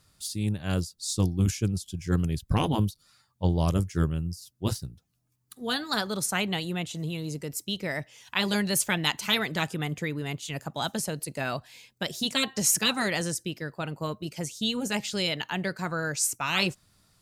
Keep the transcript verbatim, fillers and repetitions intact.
seen as solutions to Germany's problems, a lot of Germans listened. One little side note, you mentioned, you know, he's a good speaker. I learned this from that Tyrant documentary we mentioned a couple episodes ago, but he got discovered as a speaker, quote unquote, because he was actually an undercover spy